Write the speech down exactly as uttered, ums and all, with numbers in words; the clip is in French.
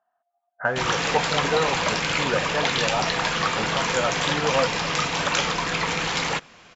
Allez, la profondeur sous la caldeira, aux températures